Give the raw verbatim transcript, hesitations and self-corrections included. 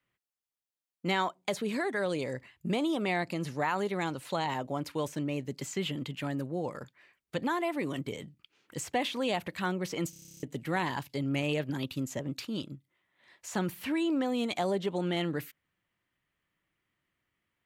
Now, as we heard earlier, many Americans rallied around the flag once Wilson made the decision to join the war. But not everyone did, especially after Congress instituted the draft in May of nineteen seventeen. Some three million eligible men refused